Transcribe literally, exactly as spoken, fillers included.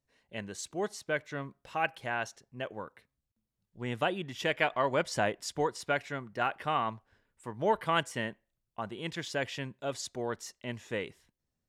and the Sports Spectrum Podcast Network. We invite you to check out our website, sports spectrum dot com, for more content on the intersection of sports and faith.